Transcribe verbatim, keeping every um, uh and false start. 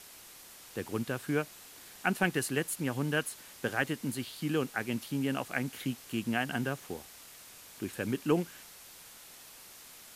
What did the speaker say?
Der Grund dafür? Anfang des letzten Jahrhunderts bereiteten sich Chile und Argentinien auf einen Krieg gegeneinander vor. Durch Vermittlung